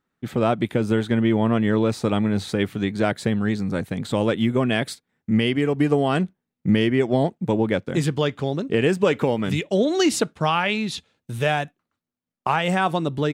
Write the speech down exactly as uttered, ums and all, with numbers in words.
for that because there's going to be one on your list that I'm going to say for the exact same reasons, I think. So I'll let you go next. Maybe it'll be the one. Maybe it won't, but we'll get there. Is it Blake Coleman? It is Blake Coleman. The only surprise that I have on the Blake